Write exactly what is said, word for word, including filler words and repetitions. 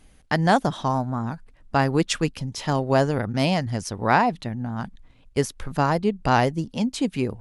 Another hallmark by which we can tell whether a man has arrived or not is provided by the interview.